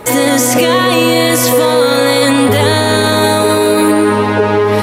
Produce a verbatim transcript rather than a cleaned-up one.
The sky is falling.